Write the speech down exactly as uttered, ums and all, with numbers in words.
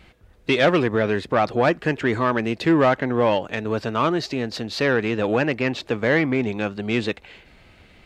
The Everly Brothers brought white country harmony to rock and roll, and with an honesty and sincerity that went against the very meaning of the music.